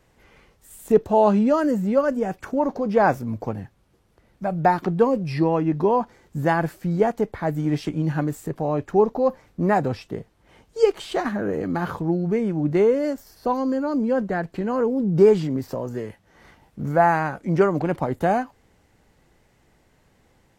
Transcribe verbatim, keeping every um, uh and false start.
سپاهیان زیادی از ترک رو جذب میکنه و بغداد جایگاه ظرفیت پذیرش این همه سپاه ترک رو نداشته. یک شهر مخروبه‌ای بوده، سامرا میاد در کنار اون دژ میسازه و اینجا رو میکنه پایتخت.